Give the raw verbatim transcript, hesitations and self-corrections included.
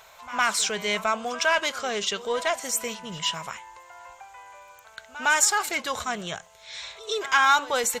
مغز شده و منجر به کاهش قدرت ذهنی می شود. مصرف دخانیات این امر باعث